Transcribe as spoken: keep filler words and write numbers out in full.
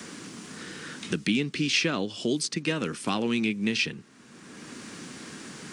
The B and P shell holds together following ignition.